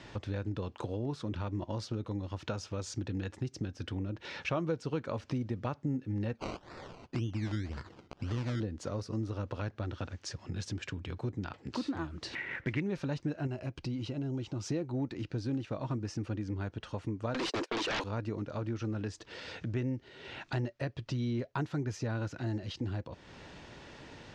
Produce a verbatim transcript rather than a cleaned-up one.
werden dort groß und haben Auswirkungen auch auf das, was mit dem Netz nichts mehr zu tun hat. Schauen wir zurück auf die Debatten im Netz in diesem Jahr. Vera Linz aus unserer Breitbandredaktion ist im Studio. Guten Abend. Guten Abend. Beginnen wir vielleicht mit einer App, die ich erinnere mich noch sehr gut. Ich persönlich war auch ein bisschen von diesem Hype betroffen, weil ich natürlich auch Radio- und Audiojournalist bin. Eine App, die Anfang des Jahres einen echten Hype auf